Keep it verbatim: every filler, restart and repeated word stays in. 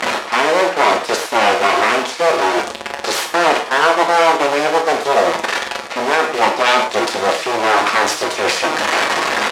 I regret to say that my treatment, despite all that I have been able to do, cannot be adapted to the female constitution.